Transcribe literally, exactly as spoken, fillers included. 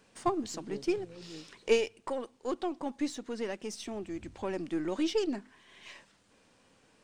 me semble-t-il. Et autant qu'on puisse se poser la question du, du problème de l'origine,